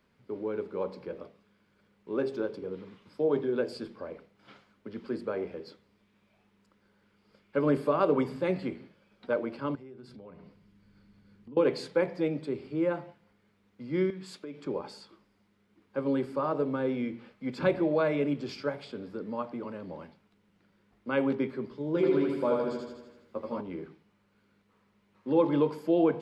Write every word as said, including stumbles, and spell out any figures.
the Word of God together. Let's do that together. Before we do, let's just pray. Would you please bow your heads? Heavenly Father, we thank you that we come here this morning, Lord, expecting to hear you speak to us. Heavenly Father, may you, you take away any distractions that might be on our mind. May we be completely focused upon you. Lord, we look forward